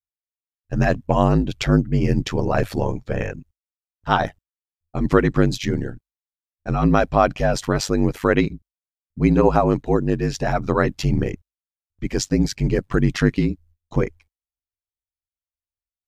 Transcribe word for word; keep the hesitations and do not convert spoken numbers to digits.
And that bond turned me into a lifelong fan. Hi, I'm Freddie Prinze Junior, and on my podcast, Wrestling with Freddie, we know how important it is to have the right teammate, because things can get pretty tricky quick.